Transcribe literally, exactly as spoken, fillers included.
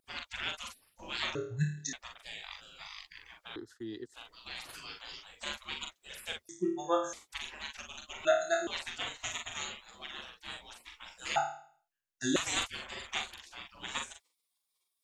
في كل مرة لا لا